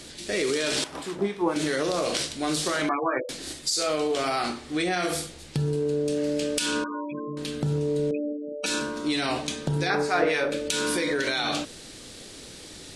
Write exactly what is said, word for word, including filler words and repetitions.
Hey, we have two people in here. Hello. One's probably my wife. So, uh, we have, you know, that's how you figure it out.